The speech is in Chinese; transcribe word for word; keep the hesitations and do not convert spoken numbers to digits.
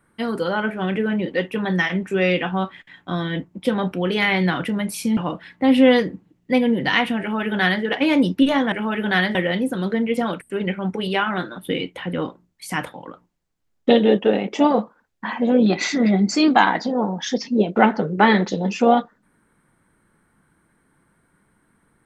没有得到的时候，这个女的这么难追，然后嗯，这么不恋爱脑，这么亲柔，但是那个女的爱上之后，这个男的觉得，哎呀，你变了之后，这个男的人你怎么跟之前我追你的时候不一样了呢？所以他就下头了。对对对，就哎，就是也是人性吧，这种事情也不知道怎么办，只能说